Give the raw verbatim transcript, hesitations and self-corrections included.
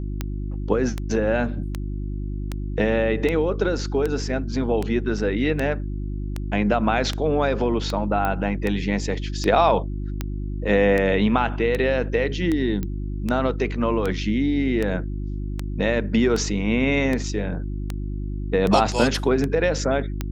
Pois é. é. E tem outras coisas sendo desenvolvidas aí, né? Ainda mais com a evolução da, da inteligência artificial, é, em matéria até de nanotecnologia, né? Biociência, é, bastante coisa interessante.